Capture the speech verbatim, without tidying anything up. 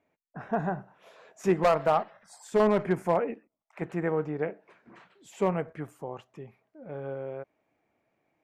Sì, guarda, sono i più forti, che ti devo dire, sono i più forti. Eh,